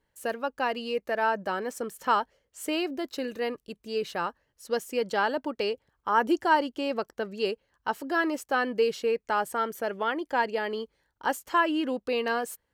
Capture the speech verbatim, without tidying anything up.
सर्वकारीयेतरा दानसंस्था save the children इत्येषा स्वस्य जालपुटे आधिकारिके वक्तव्ये अऴ्घानिस्तान् देशे तासां सर्वाणि कार्याणि अस्थायिरूपेण स्थगितानि